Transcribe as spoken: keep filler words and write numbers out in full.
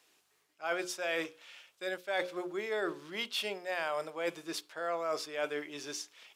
I would say that, in fact, what we are reaching now, and the way that this parallels the other, is this